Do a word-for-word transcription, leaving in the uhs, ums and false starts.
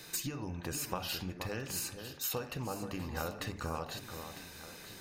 Zur Dosierung des Waschmittels sollte man den Härtegrad